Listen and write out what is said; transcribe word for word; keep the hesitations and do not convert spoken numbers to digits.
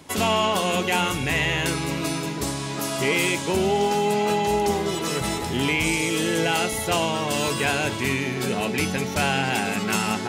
Svaga män, det går. Lilla Saga, du har blivit en stjärna.